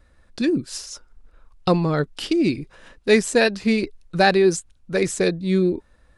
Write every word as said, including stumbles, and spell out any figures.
Deuce. A marquis. They said he... That is, they said you...